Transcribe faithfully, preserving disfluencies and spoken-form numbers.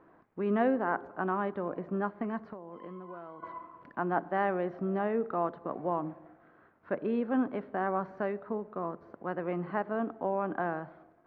We know that an idol is nothing at all in the world, and that there is no God but one. For even if there are so-called gods, whether in heaven or on earth,